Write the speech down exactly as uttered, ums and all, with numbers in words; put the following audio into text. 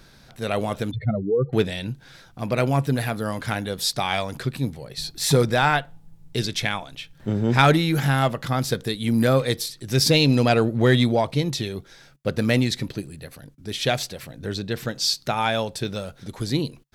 that I want them to kind of work within, um, but I want them to have their own kind of style and cooking voice. So that is a challenge. Mm-hmm. How do you have a concept that you know it's, it's the same no matter where you walk into, but the menu is completely different. The chef's different. There's a different style to the, the cuisine.